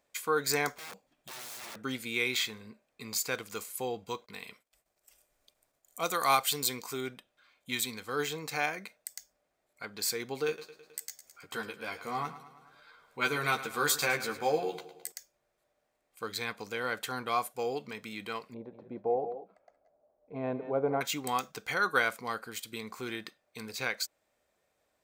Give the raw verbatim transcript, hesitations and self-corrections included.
For example, abbreviation instead of the full book name. Other options include using the version tag. I've disabled it. I've turned it back on. Whether or not the verse tags are bold. For example, there I've turned off bold. Maybe you don't need it to be bold. And whether or not you want the paragraph markers to be included in the text.